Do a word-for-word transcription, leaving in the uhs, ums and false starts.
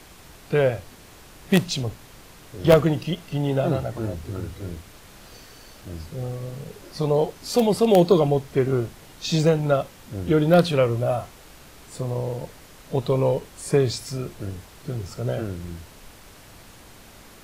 でピッチも逆に 気, 気にならなくなってくるという、そのそもそも音が持ってる自然な、よりナチュラルなその音の性質っていうんですかね、